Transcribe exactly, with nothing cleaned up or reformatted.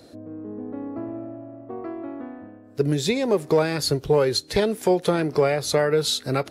The Museum of Glass employs ten full-time glass artists and up